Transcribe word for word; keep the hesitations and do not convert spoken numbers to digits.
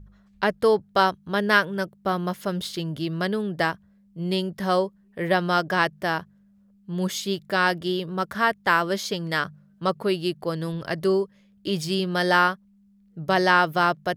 ꯑꯇꯣꯞꯄ ꯃꯅꯥꯛ ꯅꯛꯄ ꯃꯐꯝꯁꯤꯡꯒꯤ ꯃꯅꯨꯡꯗ ꯅꯤꯡꯊꯧ ꯔꯥꯃꯥꯘꯥꯇꯥ ꯃꯨꯁꯤꯀꯥꯒꯤ ꯃꯈꯥꯇꯥꯕꯁꯤꯡꯅ ꯃꯈꯣꯏꯒꯤ ꯀꯣꯅꯨꯡ ꯑꯗꯨ ꯏꯓꯤꯃꯥꯂꯥ ꯚꯥꯂꯥꯚꯥꯄꯠ